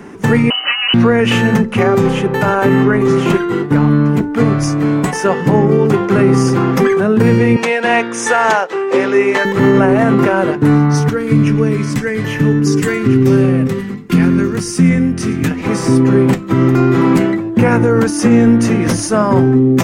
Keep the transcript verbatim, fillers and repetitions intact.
Free expression captured by grace. Shake off your boots, it's a holy place. Now living in exile, alien land. Got a strange way, strange hope, strange plan. Gather us into your history, gather us into your song.